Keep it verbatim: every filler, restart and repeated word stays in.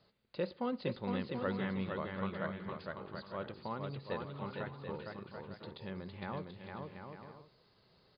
Test points implement programming by contract principles by defining a set of contract clauses that determine how